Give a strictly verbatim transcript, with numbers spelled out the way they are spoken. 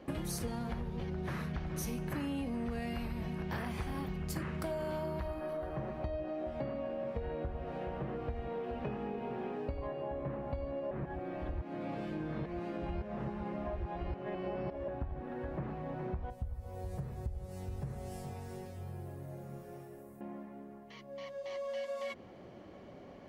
slow, take me where I had to go.